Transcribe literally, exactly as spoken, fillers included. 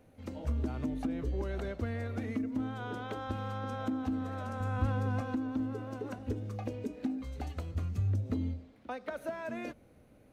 Ya no se puede pedir más. Hay que hacer